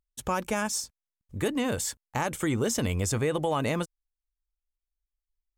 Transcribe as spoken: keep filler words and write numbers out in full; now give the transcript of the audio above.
podcasts? Good news. Ad-free listening is available on Amazon.